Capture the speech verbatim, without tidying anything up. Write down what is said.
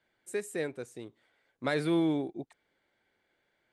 sessenta, assim. Mas o, o